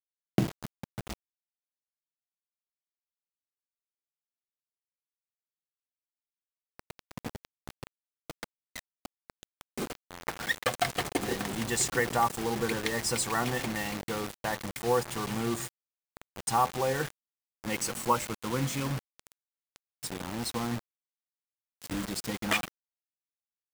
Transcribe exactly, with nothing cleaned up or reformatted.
Just scraped off a little bit of the excess around it and then goes back and forth to remove the top layer. Makes it flush with the windshield. See on this one, see just taking off